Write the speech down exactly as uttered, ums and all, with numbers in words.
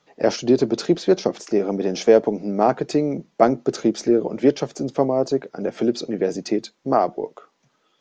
Er studierte Betriebswirtschaftslehre mit den Schwerpunkten Marketing, Bankbetriebslehre und Wirtschaftsinformatik an der Philipps-Universität Marburg.